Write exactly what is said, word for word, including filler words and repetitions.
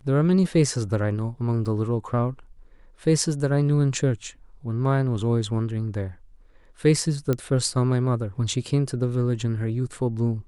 There are many faces that I know among the little crowd, faces that I knew in church when mine was always wandering there, faces that first saw my mother when she came to the village in her youthful bloom,